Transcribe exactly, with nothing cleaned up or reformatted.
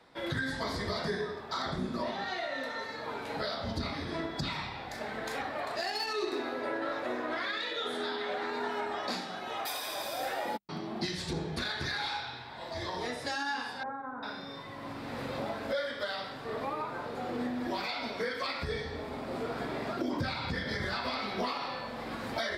Christmas ìbàdí àdúnà bẹ́ẹ̀ àbújá mi ní ta. It's to better your yes sir. Very bad. Wàá nù bẹ́ẹ̀ bá dé. Uda tẹ̀lé rẹ̀ abá nù wá. Ẹ̀